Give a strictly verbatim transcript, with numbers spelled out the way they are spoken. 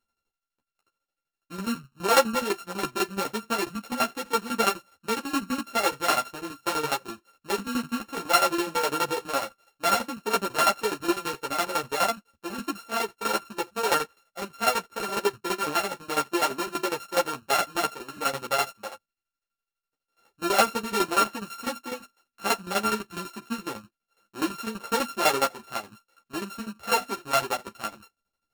You need one minute to be big enough. It's like you cannot get the rebound. Maybe you do try to drop when he's fully healthy. Maybe you do put Riley in there a little bit more. Now I think there's a Raptor doing a phenomenal job, but we can slide forward to the floor and try to put a little bit bigger lineup in there if we are really going to struggle to button up and rebound the basketball. We also need a more consistent, complementary piece to keep him. We've seen Chris right at the time. We've seen Patrick right at the time.